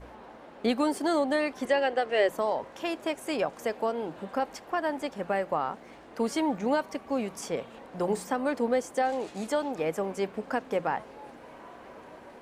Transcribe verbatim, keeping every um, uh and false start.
이 군수는 오늘 기자간담회에서 케이티엑스 역세권 복합특화단지 개발과 도심 융합특구 유치, 농수산물 도매시장 이전 예정지 복합개발,